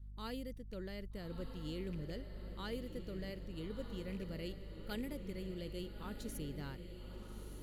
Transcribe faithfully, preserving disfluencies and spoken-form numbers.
ஆயிரத்து தொள்ளாயிரத்து அறுபத்தி ஏழு முதல் ஆயிரத்து தொள்ளாயிரத்து எழுபத்தி இரண்டு வரை கன்னடத் திரையுலகை ஆட்சி செய்தார்.